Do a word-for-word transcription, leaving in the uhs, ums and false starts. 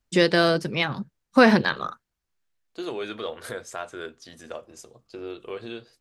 觉得怎么样？会很难吗？就是我一直不懂那个刹车的机制到底是什么，就是我是